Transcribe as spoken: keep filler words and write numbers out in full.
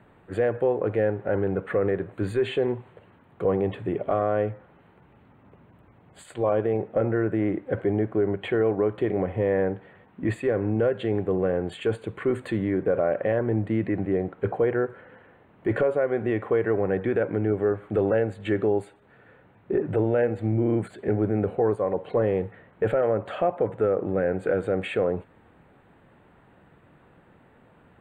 Example, again, I'm in the pronated position, going into the eye, sliding under the epinuclear material, rotating my hand. You see I'm nudging the lens just to prove to you that I am indeed in the equator. Because I'm in the equator, when I do that maneuver, the lens jiggles, the lens moves in within the horizontal plane. If I'm on top of the lens, as I'm showing